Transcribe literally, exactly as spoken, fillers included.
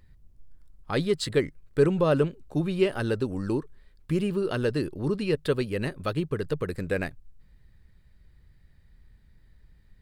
ஐஎச்கள் பெரும்பாலும் குவிய அல்லது உள்ளூர், பிரிவு அல்லது உறுதியற்றவை என வகைப்படுத்தப்படுகின்றன.